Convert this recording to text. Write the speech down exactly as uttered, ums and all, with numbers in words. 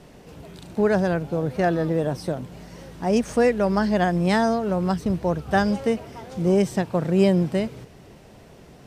Curas de la Arqueología de la Liberación. Ahí fue lo más graneado, lo más importante de esa corriente.